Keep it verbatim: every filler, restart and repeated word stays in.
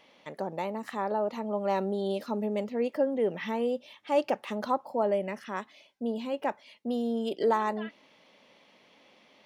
ก่อนได้นะคะ เราทางโรงแรมมี complimentary เครื่องดื่มให้ ให้กับทั้งครอบครัวเลยนะคะ มีให้กับ มีลาน